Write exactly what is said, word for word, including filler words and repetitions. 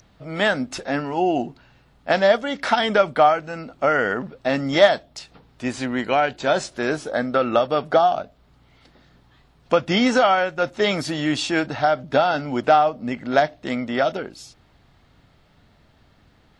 mint and rue and every kind of garden herb, and yet disregard justice and the love of God. But these are the things you should have done without neglecting the others.